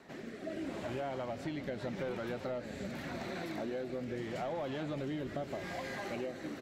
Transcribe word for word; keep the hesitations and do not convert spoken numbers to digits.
Allá la Basílica de San Pedro, allá atrás. Allá es donde, ah, oh, allá es donde vive el Papa. Allá.